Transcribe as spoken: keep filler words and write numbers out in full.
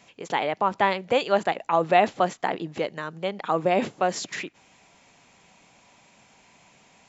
it's like at that point of time then it was like our very first time in Vietnam then our very first trip